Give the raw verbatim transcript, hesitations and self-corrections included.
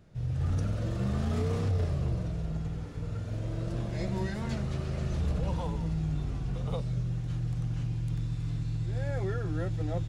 Hey, here we are. Whoa. Yeah, we were ripping up